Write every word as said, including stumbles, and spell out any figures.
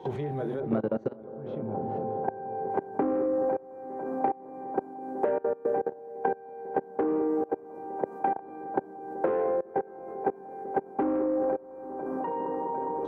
وفيه المدرسة المدرسة كل شيء موجود.